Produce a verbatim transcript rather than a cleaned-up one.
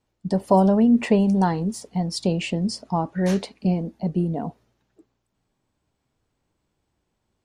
The following train lines and stations operate in Ebino.